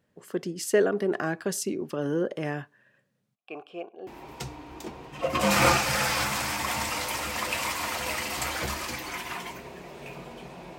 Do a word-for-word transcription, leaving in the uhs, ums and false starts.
Fordi selvom den aggressive vrede er genkendelig,